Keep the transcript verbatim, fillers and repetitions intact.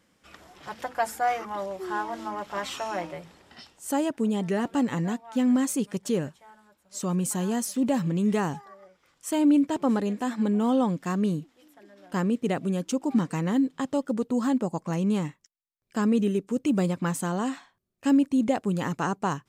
Saya punya delapan anak yang masih kecil. Suami saya sudah meninggal. Saya minta pemerintah menolong kami. Kami tidak punya cukup makanan atau kebutuhan pokok lainnya. Kami diliputi banyak masalah. Kami tidak punya apa-apa.